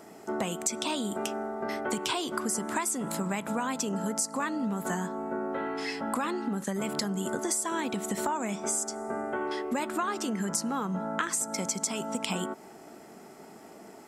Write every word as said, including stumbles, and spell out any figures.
baked a cake. The cake was a present for Red Riding Hood's grandmother. Grandmother lived on the other side of the forest. Red Riding Hood's mum asked her to take the cake.